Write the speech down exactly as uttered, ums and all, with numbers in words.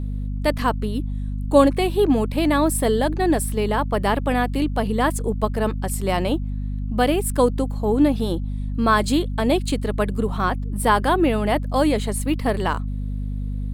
तथापि, कोणतेही मोठे नाव संलग्न नसलेला पदार्पणातील पहिलाच उपक्रम असल्याने बरेच कौतुक होऊनही माज़ी अनेक चित्रपटगृहांत जागा मिळवण्यात अयशस्वी ठरला.